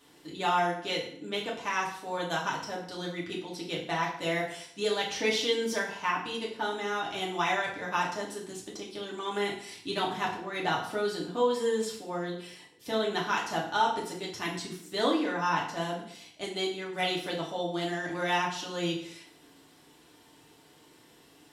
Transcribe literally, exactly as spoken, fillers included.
yard, get make a path for the hot tub delivery people to get back there. The electricians are happy to come out and wire up your hot tubs at this particular moment. You don't have to worry about frozen hoses for filling the hot tub up. It's a good time to fill your hot tub, and then you're ready for the whole winter. We're actually